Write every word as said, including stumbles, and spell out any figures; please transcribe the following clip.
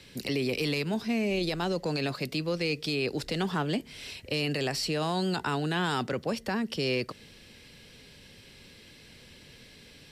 Le, le hemos eh, llamado con el objetivo de que usted nos hable en relación a una propuesta que...